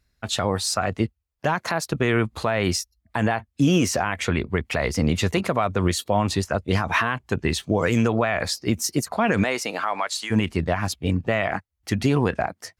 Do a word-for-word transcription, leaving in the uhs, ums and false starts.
much our society. That has to be replaced. And that is actually replacing. If you think about the responses that we have had to this war in the West, it's it's quite amazing how much unity there has been there to deal with that.